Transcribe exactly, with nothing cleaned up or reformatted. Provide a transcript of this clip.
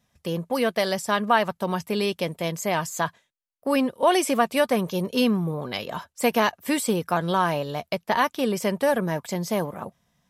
havaittiin pujotellessaan vaivattomasti liikenteen seassa, kuin olisivat jotenkin immuuneja sekä fysiikan laeille että äkillisen törmäyksen seuraukseen.